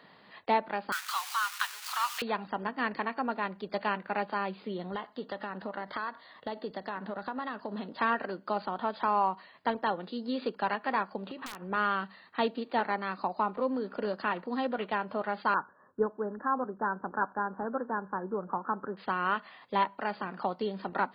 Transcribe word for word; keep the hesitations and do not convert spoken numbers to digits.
ได้ประสานขอความอนุเคราะห์ไปยังสำนักงานคณะกรรมการกิจการกระจายเสียงและกิจการโทรทัศน์และกิจการโทรคมนาคมแห่งชาติหรือกสทช.ตั้งแต่วันที่ยี่สิบกรกฎาคมที่ผ่านมาให้พิจารณาขอความร่วมมือเครือข่ายผู้ให้บริการโทรศัพท์ยกเว้นค่าบริการสำหรับการใช้บริการสายด่วนขอคำปรึกษาและประสานขอเตียงสำหรับ